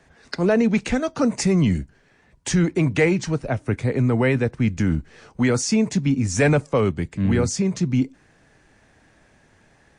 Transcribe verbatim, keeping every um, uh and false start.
Xolani, we cannot continue to engage with Africa in the way that we do. We are seen to be xenophobic. Mm. We are seen to be